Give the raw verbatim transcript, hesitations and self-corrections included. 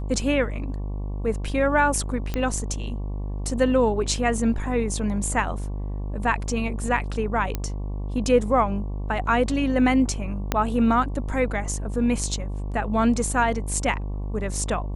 adhering, with puerile scrupulosity, to the law which he has imposed on himself of acting exactly right, he did wrong by idly lamenting while he marked the progress of a mischief that one decided step would have stopped.